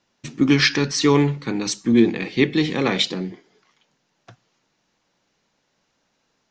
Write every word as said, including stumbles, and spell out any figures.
Die Tiefbügelstation kann das Bügeln erheblich erleichtern.